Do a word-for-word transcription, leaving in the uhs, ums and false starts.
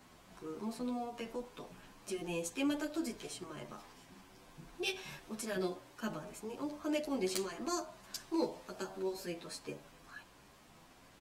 もうそのままペコッと充電してまた閉じてしまえば、でこちらのカバーですねをはめ込んでしまえばもうまた防水として